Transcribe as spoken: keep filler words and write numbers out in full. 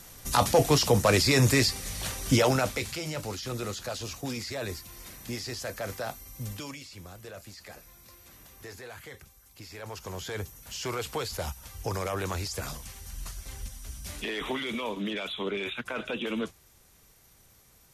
a pocos comparecientes y a una pequeña porción de los casos judiciales, dice esta carta durísima de la fiscal. Desde la J E P quisiéramos conocer su respuesta, honorable magistrado. Eh, Julio, no, mira, sobre esa carta yo no me